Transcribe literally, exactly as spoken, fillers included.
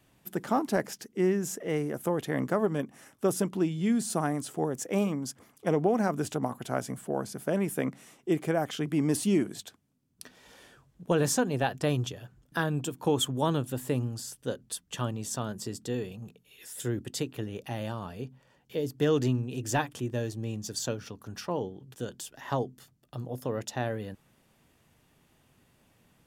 If the context is an authoritarian government, they'll simply use science for its aims, and it won't have this democratizing force. If anything, it could actually be misused. Well, there's certainly that danger. And, of course, one of the things that Chinese science is doing, through particularly A I, is building exactly those means of social control that help um, authoritarian